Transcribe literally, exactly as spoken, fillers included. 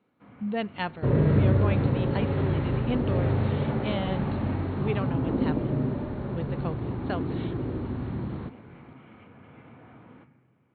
than ever. We are going to be isolated indoors, and we don't know what's happening with the COVID. So